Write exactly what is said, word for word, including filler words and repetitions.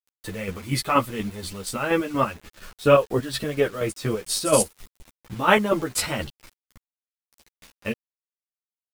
today, but he's confident in his list. I am in mine. So we're just going to get right to it. So my number ten, and